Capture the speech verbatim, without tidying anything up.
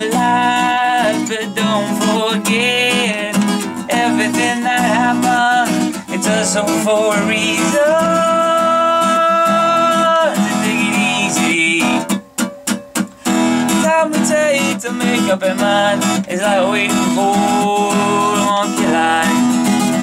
alive, but don't forget everything that happened, it does so for a reason. Take it easy. Time it takes to make up your mind is like waiting for